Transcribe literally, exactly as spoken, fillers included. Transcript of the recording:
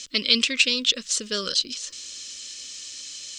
An interchange of civilities.